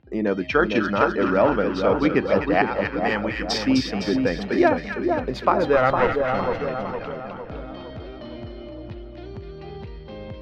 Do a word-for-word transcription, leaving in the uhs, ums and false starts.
you know, the church is not irrelevant. So if we could adapt, man, we could see some good things. But yeah, yeah in spite of that, I'm hopeful.